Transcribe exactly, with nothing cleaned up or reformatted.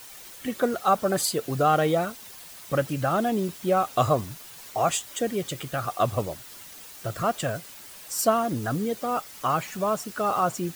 Electrical आपणस्य उदारया प्रतिदाननीत्या अहम् आश्चर्यचकितः अभवम्, तथा च सा नम्यता आश्वासिका आसीत्।